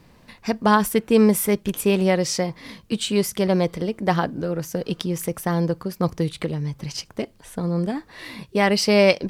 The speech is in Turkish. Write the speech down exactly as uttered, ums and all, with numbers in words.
Hep bahsettiğimiz P T L yarışı üç yüz kilometrelik, daha doğrusu iki yüz seksen dokuz nokta üç kilometre çıktı sonunda. Yarışı